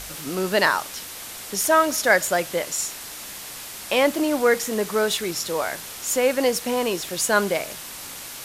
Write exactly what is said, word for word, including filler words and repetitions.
of moving out. The song starts like this. Anthony works in the grocery store, saving his panties for someday.